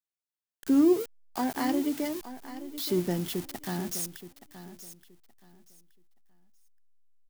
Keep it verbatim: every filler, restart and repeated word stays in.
Who are at it again? She ventured to ask.